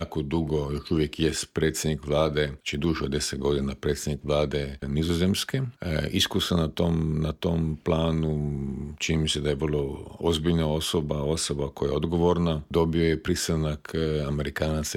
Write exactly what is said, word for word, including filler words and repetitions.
ako dugo još uvijek jest predsjednik vlade, či duže od deset godina predsjednik vlade Nizozemske. E, iskusan na tom, na tom planu, čini mi se da je vrlo ozbiljna osoba, osoba koja je odgovorna. Dobio je pristanak Amerikanaca